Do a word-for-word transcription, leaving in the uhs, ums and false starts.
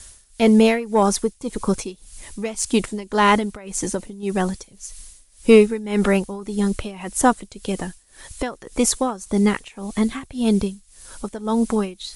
and Mary was, with difficulty, rescued from the glad embraces of her new relatives, who, remembering all the young pair had suffered together, felt that this was the natural and happy ending of the long voyage